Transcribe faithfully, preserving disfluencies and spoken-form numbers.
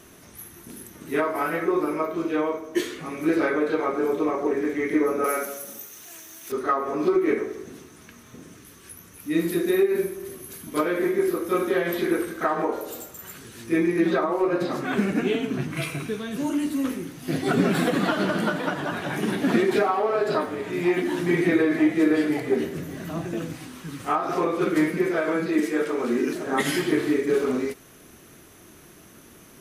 या मानेकलो धरणातून जेव्हा अंगले साहेबांच्या माध्यमातून आपण इथे गेटी बंधाऱ्याचं काम मंजूर केलं, यांचे ते बऱ्यापैकी सत्तर ते ऐंशी टक्के काम त्यांनी त्याच्या आवडच त्यांच्या आवडच छापली की हे मी केलंय मी केलंय मी केलंय. आजपर्यंत बेनके साहेबांच्या इतिहासामध्ये आमची शेती इतिहासामध्ये